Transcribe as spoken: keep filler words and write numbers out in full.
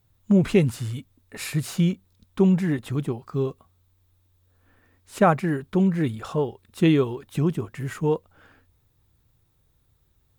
木片集十七，冬至九九歌。夏至、冬至以后，皆有九九之说。